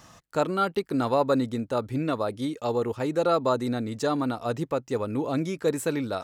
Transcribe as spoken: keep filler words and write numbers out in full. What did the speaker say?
Carnatic ನವಾಬನಿಗಿಂತ ಭಿನ್ನವಾಗಿ, ಅವರು ಹೈದರಾಬಾದಿನ ನಿಜಾಮನ ಅಧಿಪತ್ಯವನ್ನು ಅಂಗೀಕರಿಸಲಿಲ್ಲ.